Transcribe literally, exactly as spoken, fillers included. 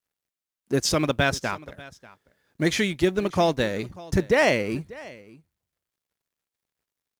It's some of the best out there. Make sure you give them a call today. Today,